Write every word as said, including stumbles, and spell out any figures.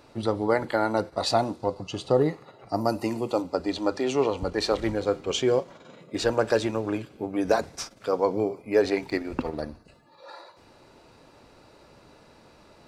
dins del govern que han anat passant pel consistori han mantingut en petits matisos les mateixes línies d'actuació i sembla que hagin oblidat que a Begur hi ha gent que hi viu tot l'any.